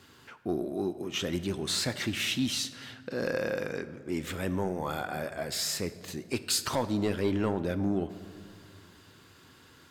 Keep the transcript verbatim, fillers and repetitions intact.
au, au, j'allais dire au sacrifice euh, et vraiment à, à, à cet extraordinaire élan d'amour